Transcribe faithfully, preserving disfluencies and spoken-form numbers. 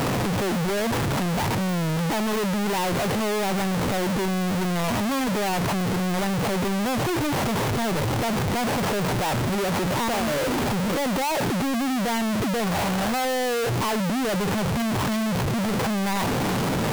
to exist, and it would be like, okay, I want to start doing, you know, I'm not a drag company, I want to start doing this. This is just start it. That's, that's the first step. We have to start it. But that giving them the whole idea, because sometimes people cannot